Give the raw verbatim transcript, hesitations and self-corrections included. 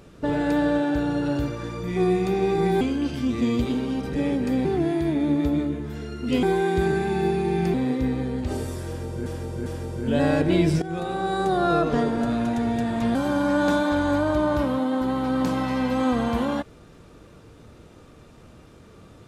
Love is